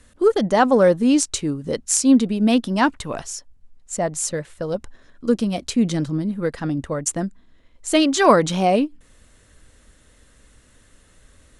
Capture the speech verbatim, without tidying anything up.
"Who the devil are these two that seem to be making up to us?" said Sir Philip, looking at two gentlemen who were coming towards them. "Saint George, hey?"